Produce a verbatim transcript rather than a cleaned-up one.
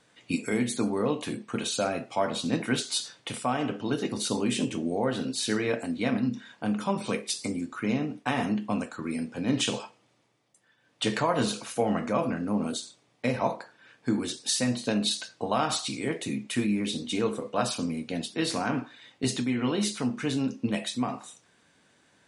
He urged the world to put aside partisan interests to find a political solution to wars in Syria and Yemen and conflicts in Ukraine and on the Korean Peninsula. Jakarta's former governor, known as Ahok, who was sentenced last year to two years in jail for blasphemy against Islam, is to be released from prison next month.